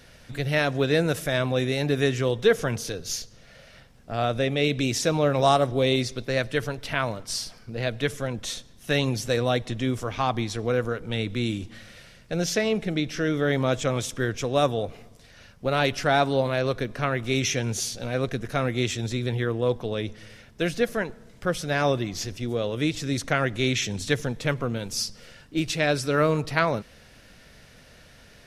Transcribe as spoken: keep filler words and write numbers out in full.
You can have within the family the individual differences. Uh, they may be similar in a lot of ways, but they have different talents. They have different things they like to do for hobbies or whatever it may be. And the same can be true very much on a spiritual level. When I travel and I look at congregations, and I look at the congregations even here locally, there's different personalities, if you will, of each of these congregations, different temperaments. Each has their own talent.